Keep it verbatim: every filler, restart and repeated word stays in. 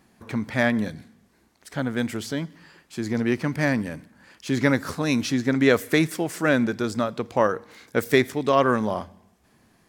companion. It's kind of interesting. She's going to be a companion. She's going to cling. She's going to be a faithful friend that does not depart, a faithful daughter-in-law.